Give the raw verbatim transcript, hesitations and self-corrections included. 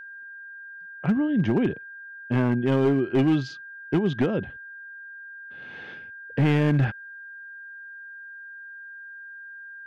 I really enjoyed it. And, you know, it, it was, it was good. And